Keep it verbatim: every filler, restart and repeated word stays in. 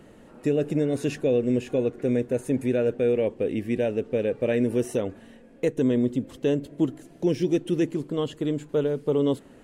Tê-lo aqui na nossa escola, numa escola que também está sempre virada para a Europa e virada para, para a inovação, é também muito importante porque conjuga tudo aquilo que nós queremos para, para o nosso